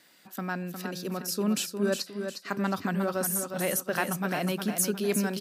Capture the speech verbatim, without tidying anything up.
Wenn man, finde ich, Emotionen spürt, hat man noch mal ein höheres oder ist bereit, noch mal mehr Energie zu geben. Und